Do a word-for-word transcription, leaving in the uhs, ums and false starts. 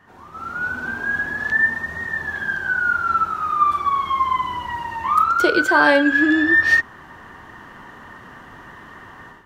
Take your time.